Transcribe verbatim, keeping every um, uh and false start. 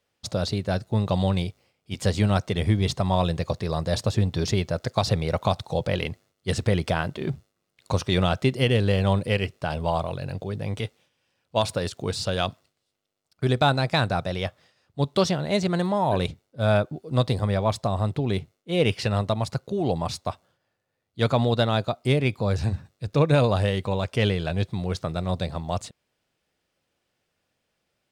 siitä, että kuinka moni itse asiassa Unitedin hyvistä maalintekotilanteesta syntyy siitä, että Casemiro katkoo pelin ja se peli kääntyy, koska United edelleen on erittäin vaarallinen kuitenkin vastaiskuissa ja ylipäätään kääntää peliä. Mutta tosiaan ensimmäinen maali Nottinghamia vastaanhan tuli Eriksen antamasta kulmasta, joka muuten aika erikoisen ja todella heikolla kelillä. Nyt mä muistan tämän Nottingham-matsin.